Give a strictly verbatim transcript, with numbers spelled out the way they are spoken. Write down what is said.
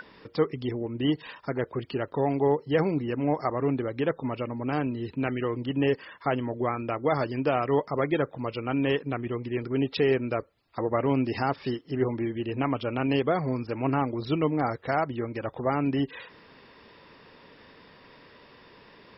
igihumbi hagakurikira Kongo yahungiyemwo abarundi bagera ku majana umunani na mirongo ine hanyuma u Rwanda rwahaye indaro abagera ku majana ane na mirongo irindwi n'icenda. Abo barundi hafi ibihumbi bibiri n'amajana ane bahunze mu ntango z'uno mwaka biyongera ku bandi